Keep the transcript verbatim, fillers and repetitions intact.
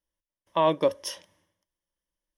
Ja, gott.